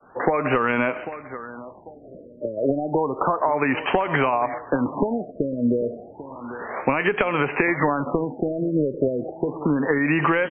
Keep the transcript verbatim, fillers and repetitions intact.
plugs are in it. Uh, when I go to cut all these plugs off and finish sand this, when I get down to the stage where I'm finish sanding with like sixty and eighty grit,